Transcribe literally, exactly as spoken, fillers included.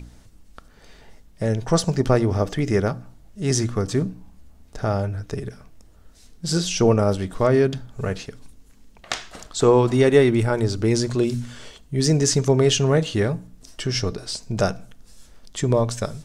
And cross multiply, you have three theta is equal to tan theta. This is shown as required right here. So the idea behind is basically using this information right here to show this. Done. Two marks done.